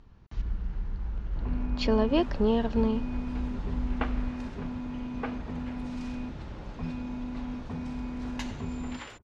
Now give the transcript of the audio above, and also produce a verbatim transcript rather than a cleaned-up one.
Человек нервный.